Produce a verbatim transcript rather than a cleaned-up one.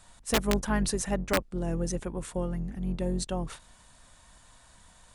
Several times his head dropped below as if it were falling, and he dozed off.